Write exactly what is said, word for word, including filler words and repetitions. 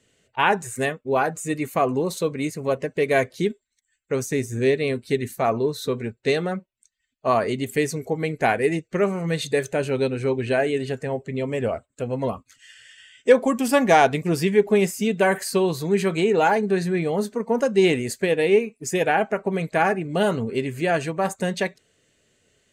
Hades, né? O Hades, ele falou sobre isso. Eu vou até pegar aqui para vocês verem o que ele falou sobre o tema. Ó, ele fez um comentário. Ele provavelmente deve estar jogando o jogo já e ele já tem uma opinião melhor. Então vamos lá. Eu curto o Zangado. Inclusive eu conheci Dark Souls um e joguei lá em dois mil e onze por conta dele. Esperei zerar para comentar e, mano, ele viajou bastante aqui.